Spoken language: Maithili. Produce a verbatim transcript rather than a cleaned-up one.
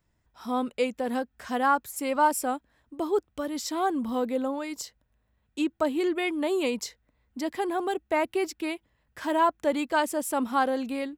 हम एहि तरहक खराब सेवासँ बहुत परेशान भऽ गेलहुँ अछि। ई पहिल बेर नहि अछि जखन हमर पैकेजकेँ खराब तरीकासँ सम्हारल गेल।